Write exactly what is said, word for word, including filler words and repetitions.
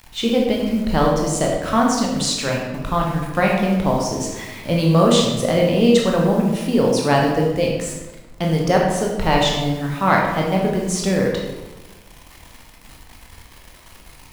She had been compelled to set constant restraint upon her frank impulses and emotions at an age when a woman feels rather than thinks, and the depths of passion in her heart had never been stirred.